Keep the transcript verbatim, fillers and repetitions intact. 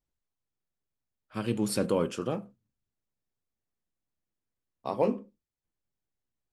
Haribo ist ja deutsch, oder? Aaron?